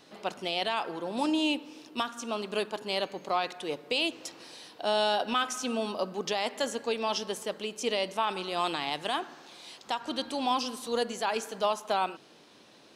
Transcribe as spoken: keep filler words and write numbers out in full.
Partnera u Rumuniji, maksimalni broj partnera po projektu je pet, maksimum budžeta za koji može da se aplicira je dva miliona evra, tako da tu može da se uradi zaista dosta